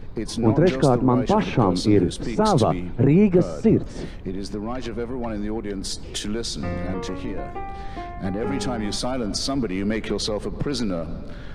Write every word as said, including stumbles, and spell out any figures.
Un treškārt man pašam ir sava Rīgas sirds. It is the right of everyone in the audience to listen and to hear. And every time you silence somebody, you make yourself a prisoner